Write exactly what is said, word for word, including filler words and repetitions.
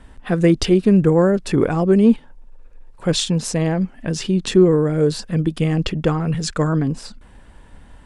"Have they taken Dora to Albany?" questioned Sam, as he too arose and began to don his garments.